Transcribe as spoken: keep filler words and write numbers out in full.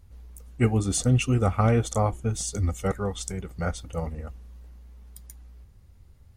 It was essentially the highest office in the federal state of Macedonia.